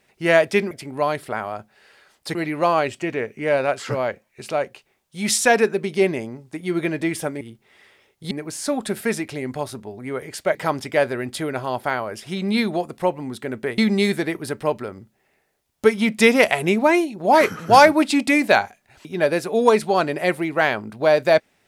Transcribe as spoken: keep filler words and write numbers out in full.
Yeah, it didn't rye flour to really rise, did it? Yeah, that's right. It's like you said at the beginning that you were going to do something that was sort of physically impossible. You expect to come together in two and a half hours. He knew what the problem was going to be. You knew that it was a problem, but you did it anyway? Why? Why would you do that? You know, there's always one in every round where they're